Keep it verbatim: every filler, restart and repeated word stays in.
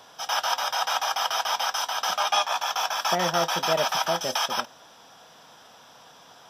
Very hard to get it to focus today.